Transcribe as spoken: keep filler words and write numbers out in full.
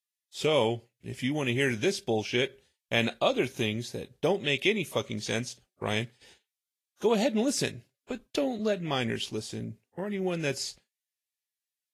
So, if you want to hear this bullshit and other things that don't make any fucking sense, Brian, go ahead and listen. But don't let minors listen, or anyone that's